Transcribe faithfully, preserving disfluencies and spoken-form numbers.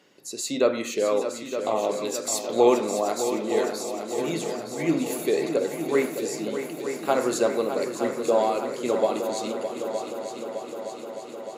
It's a C W show. Um, it's exploded in the last few years. And he's really fit. He's got a great physique, kind of resembling of that Greek god, you know, body physique.